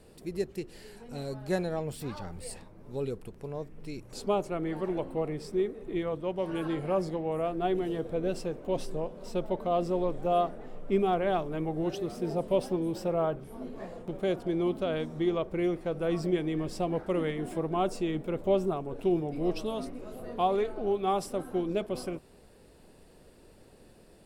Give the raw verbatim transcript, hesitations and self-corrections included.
vidjeti. Generalno sviđa mi se. Volio bi to ponoviti. Smatram ih vrlo korisnim i od obavljenih razgovora najmanje pedeset posto se pokazalo da ima realne mogućnosti za poslovnu saradnju. U pet minuta je bila prilika da izmijenimo samo prve informacije i prepoznamo tu mogućnost, ali u nastavku neposredno